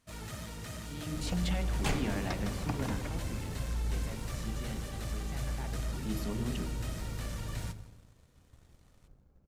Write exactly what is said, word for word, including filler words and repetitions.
因钦差土地而来的苏格兰高地人，也在此期间为加拿大的土地所有者。